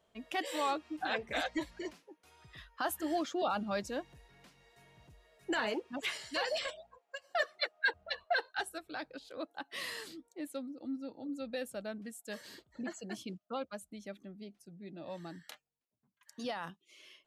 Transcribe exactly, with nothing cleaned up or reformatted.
Ein Catwalk. Danke. Hast du hohe Schuhe an heute? Nein. Hast, nein? Hast du flache Schuhe? Ist um, umso, umso besser. Dann bist du, fliegst du nicht hin, stolperst nicht auf dem Weg zur Bühne. Oh Mann. Ja,